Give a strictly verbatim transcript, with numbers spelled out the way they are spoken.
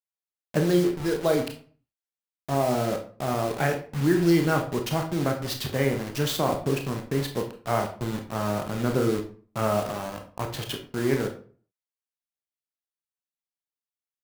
And they, they like, uh, uh, I, weirdly enough, we're talking about this today, and I just saw a post on Facebook uh, from uh, another uh, uh, autistic creator.